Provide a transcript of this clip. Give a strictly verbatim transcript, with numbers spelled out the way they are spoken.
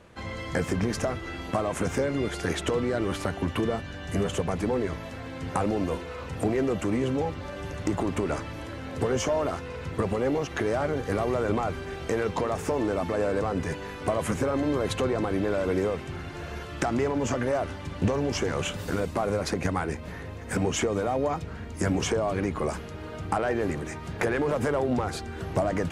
el ciclista, para ofrecer nuestra historia, nuestra cultura y nuestro patrimonio al mundo, uniendo turismo y cultura. Por eso ahora proponemos crear el Aula del Mar, en el corazón de la playa de Levante, para ofrecer al mundo la historia marinera de Benidorm. También vamos a crear dos museos en el Parc de la Sèquia Mare, el Museo del Agua y el Museo Agrícola, al aire libre. Queremos hacer aún más para que